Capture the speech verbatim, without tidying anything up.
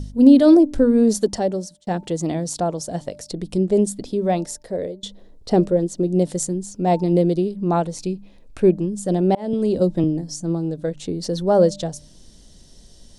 We need only peruse the titles of chapters in Aristotle's Ethics to be convinced that he ranks courage, temperance, magnificence, magnanimity, modesty, prudence, and a manly openness among the virtues as well as justice.